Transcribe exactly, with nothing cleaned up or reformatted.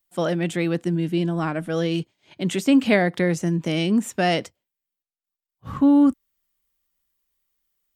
full imagery with the movie and a lot of really interesting characters and things. But who